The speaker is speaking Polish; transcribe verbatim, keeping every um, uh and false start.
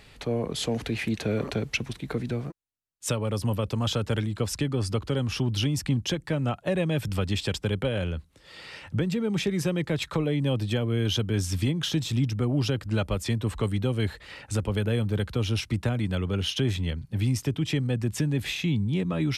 to są w tej chwili te, te przepustki covidowe. Cała rozmowa Tomasza Terlikowskiego z doktorem Szułdrzyńskim czeka na R M F dwadzieścia cztery kropka p l. Będziemy musieli zamykać kolejne oddziały, żeby zwiększyć liczbę łóżek dla pacjentów covidowych, zapowiadają dyrektorzy szpitali na Lubelszczyźnie. W Instytucie Medycyny Wsi nie ma już